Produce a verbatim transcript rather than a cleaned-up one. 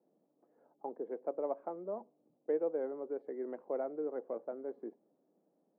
Aunque se está trabajando, pero debemos de seguir mejorando y reforzando el sistema.